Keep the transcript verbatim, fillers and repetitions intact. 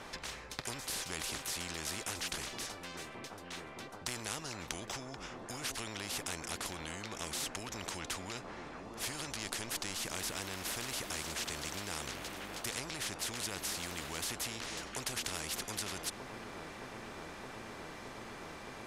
und welche Ziele sie anstrebt. Den Namen BOKU, ursprünglich ein Akronym aus Bodenkultur, führen wir künftig als einen völlig eigenständigen Namen. Der englische Zusatz University unterstreicht unsere